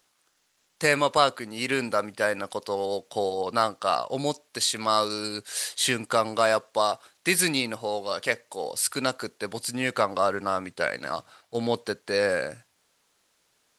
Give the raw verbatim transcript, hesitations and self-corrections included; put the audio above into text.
テーマパークにいるんだみたいなことをこうなんか思ってしまう瞬間がやっぱディズニーの方が結構少なくって没入感があるなみたいな思ってて、